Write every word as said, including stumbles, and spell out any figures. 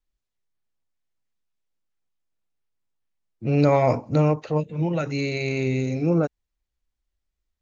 No, non ho provato nulla di nulla.